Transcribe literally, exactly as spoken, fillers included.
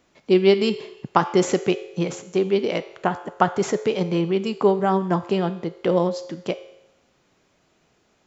They really participate. Yes, they really participate, and they really go around knocking on the doors to get